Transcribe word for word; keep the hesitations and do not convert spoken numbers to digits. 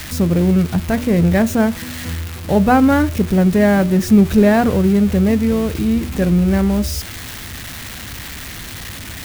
sobre un ataque en Gaza, Obama que plantea desnuclear Oriente Medio y terminamos